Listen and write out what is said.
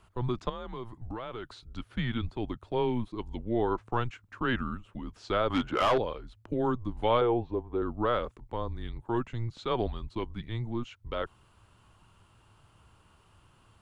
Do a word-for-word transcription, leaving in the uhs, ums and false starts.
From the time of Braddock's defeat until the close of the war, French traders with savage allies poured the vials of their wrath upon the encroaching settlements of the English back